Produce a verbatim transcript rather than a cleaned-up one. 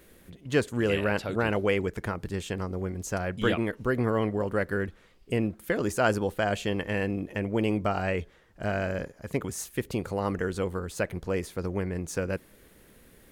just really yeah, ran, totally. ran away with the competition on the women's side, breaking, yep. breaking her own world record in fairly sizable fashion and, and winning by, uh, I think it was fifteen kilometers over second place for the women. So that